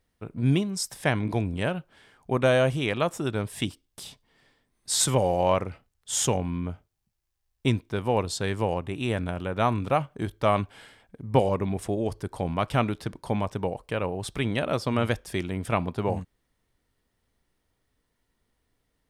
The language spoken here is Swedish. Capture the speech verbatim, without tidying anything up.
minst fem gånger. Och där jag hela tiden fick svar som inte vare sig var det ena eller det andra, utan bad om att få återkomma. Kan du t- komma tillbaka då och springa där som en vettfilling fram och tillbaka? Mm.